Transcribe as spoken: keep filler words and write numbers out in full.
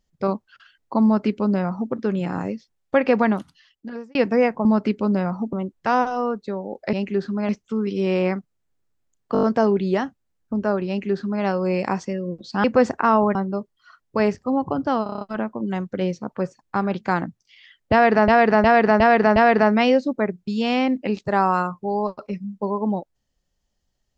como tipo nuevas oportunidades, porque bueno, no sé si yo te había como tipo nuevas comentado, yo eh, incluso me estudié contaduría, contaduría incluso me gradué hace dos años y pues ahora ando pues como contadora con una empresa pues americana. La verdad, la verdad, la verdad, la verdad, la verdad me ha ido súper bien, el trabajo es un poco como